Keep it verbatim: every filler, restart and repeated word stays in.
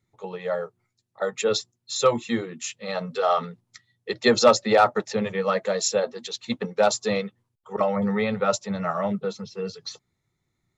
locally are are just so huge, and um, it gives us the opportunity, like I said, to just keep investing, growing, reinvesting in our own businesses,